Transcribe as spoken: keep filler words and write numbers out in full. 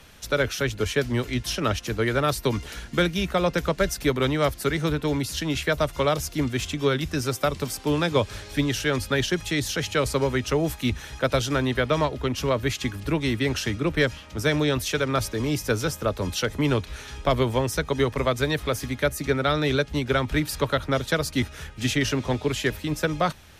cztery sześć do siedmiu i trzynaście do jedenastu. Belgijka Lotte Kopecky obroniła w Zurichu tytuł mistrzyni świata w kolarskim wyścigu elity ze startu wspólnego, finiszując najszybciej z sześcioosobowej czołówki. Katarzyna Niewiadoma ukończyła wyścig w drugiej większej grupie, zajmując siedemnaste miejsce ze stratą trzech minut. Paweł Wąsek objął prowadzenie w klasyfikacji generalnej letniej Grand Prix w skokach narciarskich. W dzisiejszym konkursie w Hinzenbach